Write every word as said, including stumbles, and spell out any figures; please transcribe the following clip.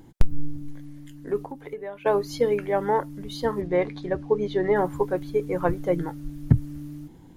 Le couple hébergea aussi régulièrement Lucien Rubel qui l'approvisionnait en faux papiers et ravitaillement.